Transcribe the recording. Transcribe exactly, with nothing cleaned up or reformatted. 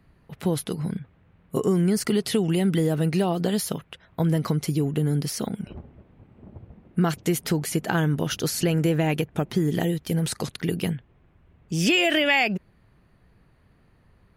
och påstod hon, och ungen skulle troligen bli av en gladare sort om den kom till jorden under sång. Mattis tog sitt armborst och slängde iväg ett par pilar ut genom skottgluggen. Ge er iväg!